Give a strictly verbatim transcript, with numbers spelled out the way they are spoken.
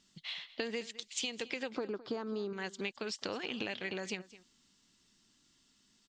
Entonces, siento que eso fue lo que a mí más me costó en la relación.